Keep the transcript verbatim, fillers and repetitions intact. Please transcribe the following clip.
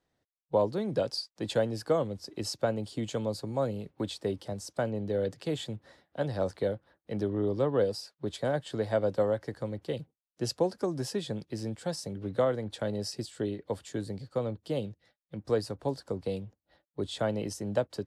While doing that, the Chinese government is spending huge amounts of money which they can spend in their education and healthcare in the rural areas, which can actually have a direct economic gain. This political decision is interesting regarding China's history of choosing economic gain in place of political gain, which China is indebted